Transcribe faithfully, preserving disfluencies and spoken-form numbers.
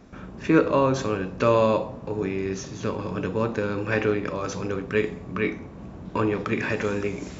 fuel oils on the top, always it's not on the bottom. Hydraulic oils on the brake brake on your brake hydraulic